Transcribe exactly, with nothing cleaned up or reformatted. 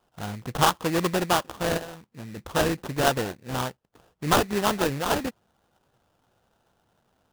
um, to talk a little bit about prayer and to pray together. Now, you might be wondering, why did